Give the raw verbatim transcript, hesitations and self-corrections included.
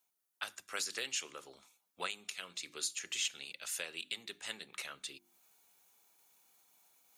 At the presidential level, Wayne County was traditionally a fairly independent county.